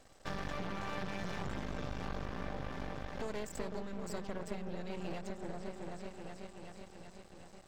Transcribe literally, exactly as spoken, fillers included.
دوره سوم مذاکرات املانی هیئت